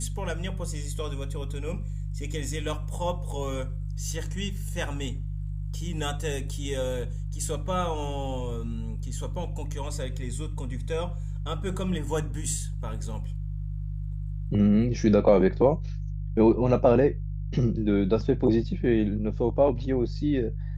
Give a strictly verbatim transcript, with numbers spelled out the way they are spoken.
pour l'avenir pour ces histoires de voitures autonomes, c'est qu'elles aient leur propre euh, circuit fermé, qui ne qui, euh, qui soit pas en euh, qui soit pas en concurrence avec les autres conducteurs, un peu comme les voies de bus par exemple. Mhm, je suis d'accord avec toi. Mais on on a parlé de- d'aspects positifs et il ne faut pas oublier aussi euh,